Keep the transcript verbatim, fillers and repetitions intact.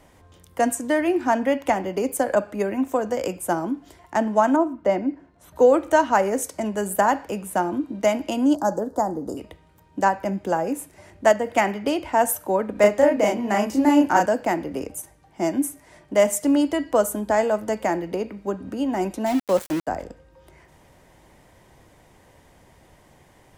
Considering one hundred candidates are appearing for the exam and one of them scored the highest in the Z A T exam than any other candidate, that implies that the candidate has scored better than ninety-nine other candidates. Hence, the estimated percentile of the candidate would be ninety-nine percentile.